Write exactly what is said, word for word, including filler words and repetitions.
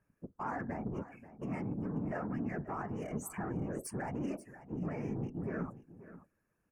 are ready. And you know when your body is telling you it's ready, when you